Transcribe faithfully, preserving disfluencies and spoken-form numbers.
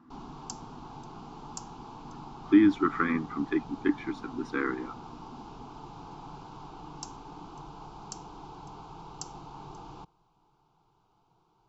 Please refrain from taking pictures in this area.